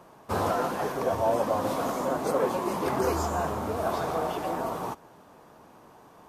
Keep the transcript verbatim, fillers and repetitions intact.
All about it.